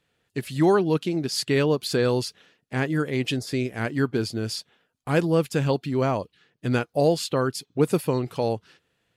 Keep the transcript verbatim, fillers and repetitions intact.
If you're looking to scale up sales at your agency, at your business, I'd love to help you out. And that all starts with a phone call.